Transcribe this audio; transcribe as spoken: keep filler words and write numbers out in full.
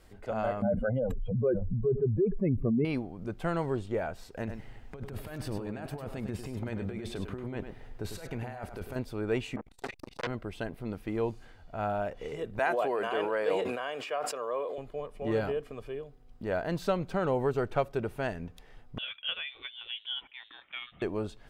come um, back for him. But but the big thing for me, the turnovers, yes, and, and but defensively, and that's where I think this team's made the biggest improvement. The second half, defensively, they shoot sixty-seven percent from the field. Uh, it, that's what, where it nine, derailed. They hit nine shots in a row at one point, Florida yeah. did, from the field. Yeah, and some turnovers are tough to defend. It was